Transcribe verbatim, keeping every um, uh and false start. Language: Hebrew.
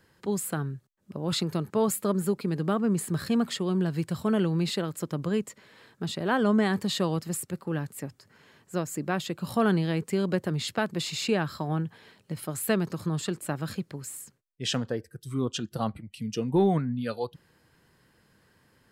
פורסם. בוושינגטון פוסט רמזו כי מדובר במסמכים הקשורים לביטחון הלאומי של ארצות הברית, מה שאלה לא מעט השערות וספקולציות. זו הסיבה שככל הנראה התיר בית המשפט בשישי האחרון לפרסם את תוכנו של צו החיפוש. יש שם את ההתכתבויות של טראמפ עם קים ג'ונג און, ניירות